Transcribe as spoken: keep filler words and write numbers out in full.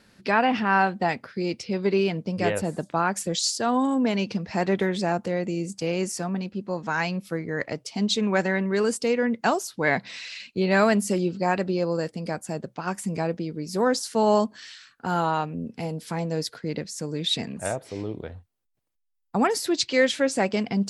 Got to have that creativity and think yes. outside the box. There's so many competitors out there these days, so many people vying for your attention, whether in real estate or elsewhere, you know, and so you've got to be able to think outside the box and got to be resourceful um, and find those creative solutions. Absolutely. I want to switch gears for a second and